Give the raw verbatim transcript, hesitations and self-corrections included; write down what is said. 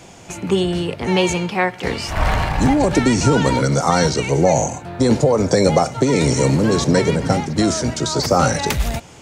the amazing characters. You want to be human in the eyes of the law. The important thing about being human is making a contribution to society.